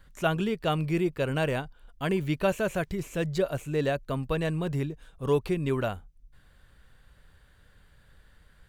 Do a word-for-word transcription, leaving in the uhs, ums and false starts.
चांगली कामगिरी करणाऱ्या आणि विकासासाठी सज्ज असलेल्या कंपन्यांमधील रोखे निवडा.